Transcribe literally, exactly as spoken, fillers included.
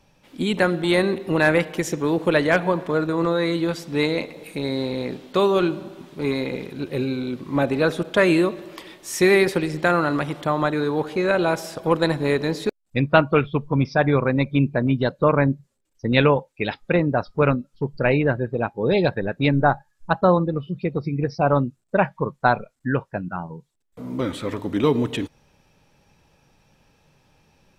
Y también, una vez que se produjo el hallazgo en poder de uno de ellos de eh, todo el, eh, el material sustraído, se solicitaron al magistrado Mario de Bojeda las órdenes de detención. En tanto, el subcomisario René Quintanilla Torrent señaló que las prendas fueron sustraídas desde las bodegas de la tienda hasta donde los sujetos ingresaron tras cortar los candados. Bueno, se recopiló mucha información.